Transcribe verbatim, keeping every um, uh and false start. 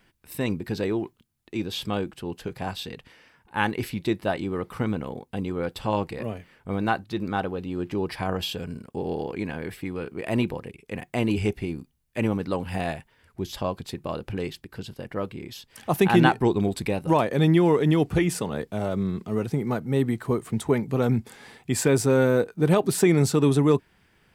thing because they all either smoked or took acid. And if you did that, you were a criminal and you were a target. Right. I mean, that didn't matter whether you were George Harrison or, you know, if you were anybody, you know, any hippie, anyone with long hair was targeted by the police because of their drug use. I think, and in, that brought them all together. Right, and in your in your piece on it, um, I read, I think it might maybe a quote from Twink, but um, he says uh, that helped the scene, and so there was a real